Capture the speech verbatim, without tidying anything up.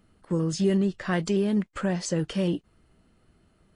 equals unique I D and press OK.